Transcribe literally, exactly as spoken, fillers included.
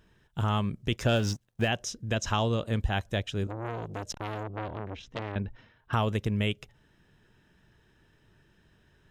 um, because that's that's how they'll impact actually the world. That's how they'll understand how they can make